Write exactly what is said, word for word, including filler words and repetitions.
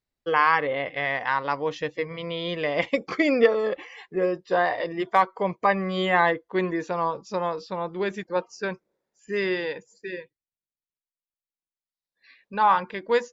parlare eh, ha la voce femminile e quindi eh, eh, cioè, gli fa compagnia e quindi sono, sono, sono due situazioni. Sì, sì. No, anche questo.